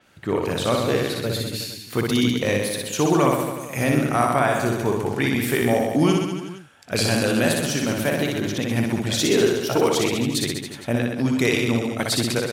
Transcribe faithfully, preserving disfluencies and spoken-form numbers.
gjort deres opdagelse, præcis. Fordi at Sokolov, han arbejdede på et problem i fem år uden, altså han lavede masser af forsøg, man fandt ikke løsningen, han publicerede stort set ingenting. Han udgav nogle artikler